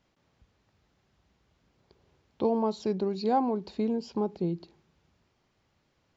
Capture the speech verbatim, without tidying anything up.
томас и друзья мультфильм смотреть